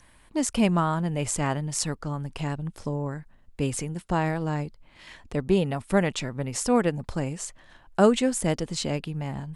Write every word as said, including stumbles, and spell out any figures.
Darkness came on, and they sat in a circle on the cabin floor, facing the firelight. There being no furniture of any sort in the place, Ojo said to the Shaggy Man,